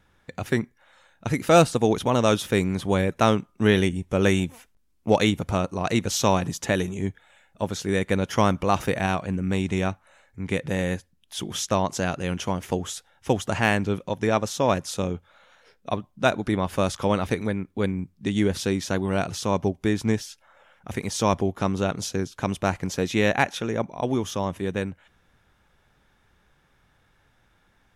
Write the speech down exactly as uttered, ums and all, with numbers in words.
I think, I think first of all, it's one of those things where don't really believe what either per, like either side is telling you. Obviously, they're going to try and bluff it out in the media and get their sort of stance out there and try and force force the hand of, of the other side. So I, that would be my first comment. I think when, when the U F C say we're out of the Cyborg business, I think if Cyborg comes out and says comes back and says, yeah, actually, I, I will sign for you, then